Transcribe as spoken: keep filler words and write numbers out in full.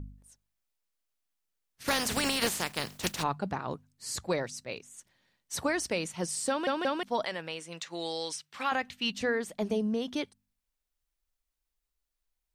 Friends, we need a second to talk about Squarespace. Squarespace has so many wonderful and amazing tools, product features, and they make it